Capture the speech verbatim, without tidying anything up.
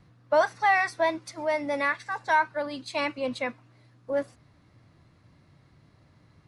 Both players went to win the National Soccer League championship with